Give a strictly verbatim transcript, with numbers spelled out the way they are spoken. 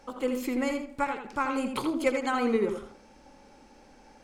sortait le fumée par, par les trous qu'il y avait dans les murs.